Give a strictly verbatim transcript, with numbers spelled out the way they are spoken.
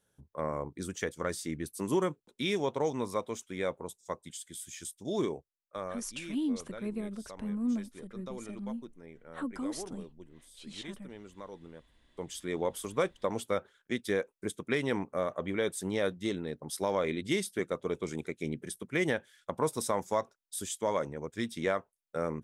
э, изучать в России без цензуры. И вот ровно за то, что я просто фактически существую, How strange the graveyard looks by moonlight, said Ruby suddenly. How ghostly, she shuddered. В том числе его обсуждать, потому что, видите, преступлением а, объявляются не отдельные там слова или действия, которые тоже никакие не преступления, а просто сам факт существования. Вот видите, я э,